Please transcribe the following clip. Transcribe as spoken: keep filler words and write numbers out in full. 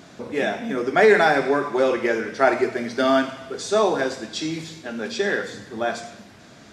Yeah, you know, the mayor and I have worked well together to try to get things done, but so has the chiefs and the sheriffs the last